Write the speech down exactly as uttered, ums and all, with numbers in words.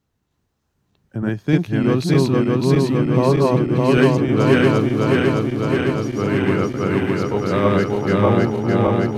And I think he also